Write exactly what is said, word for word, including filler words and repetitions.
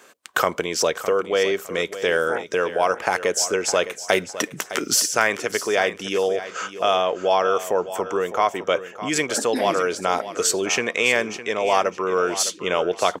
companies like Third Wave make their their water packets. There's like I, scientifically ideal uh, water for, for brewing coffee, but using distilled water is not the solution. And in a lot of brewers, you know, we'll talk